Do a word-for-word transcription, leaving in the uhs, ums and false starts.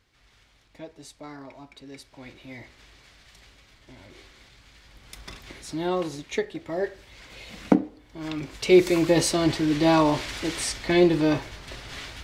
cut the spiral up to this point here. Um, so now this is the tricky part. Um, taping this onto the dowel. It's kind of a